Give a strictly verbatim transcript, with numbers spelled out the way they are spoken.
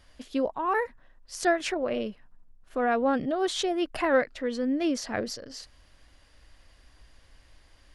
If you are, search away, for I want no shady characters in these houses.